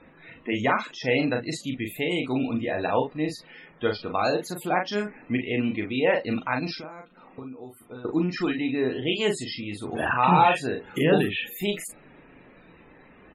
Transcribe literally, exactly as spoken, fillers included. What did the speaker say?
Der Yachtschein, das ist die Befähigung und die Erlaubnis, durch den Wald zu flatschen, mit einem Gewehr im Anschlag und auf äh, unschuldige Rehe zu schießen, auf Hase, ehrlich. Auf Fix.